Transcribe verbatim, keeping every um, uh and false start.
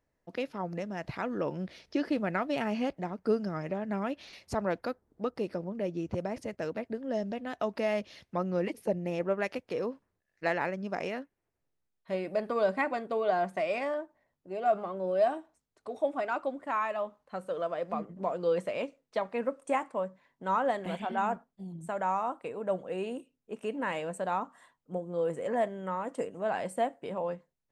một cái phòng để mà thảo luận trước khi mà nói với ai hết đó, cứ ngồi đó nói, xong rồi có bất kỳ còn vấn đề gì thì bác sẽ tự bác đứng lên bác nói ok mọi người listen nè bla bla các kiểu, lại lại là như vậy á. Thì bên tôi là khác, bên tôi là sẽ kiểu là mọi người á cũng không phải nói công khai đâu, thật sự là vậy. Ừ. Bọn mọi người sẽ trong cái group chat thôi nói lên, và À, sau đó ừ. sau đó kiểu đồng ý ý kiến này, và sau đó một người sẽ lên nói chuyện với lại sếp vậy thôi.